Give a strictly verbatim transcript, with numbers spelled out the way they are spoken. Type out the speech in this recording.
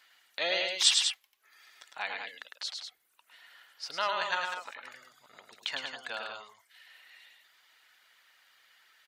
Eight iron ingots. So now we have iron. We can go